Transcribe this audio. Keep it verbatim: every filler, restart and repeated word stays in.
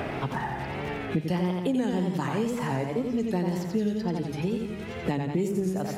Aber mit deiner inneren Weisheit und mit deiner Spiritualität dein Business auf